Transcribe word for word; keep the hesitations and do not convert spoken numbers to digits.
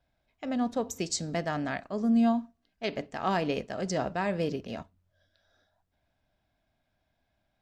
Hemen otopsi için bedenler alınıyor. Elbette aileye de acı haber veriliyor.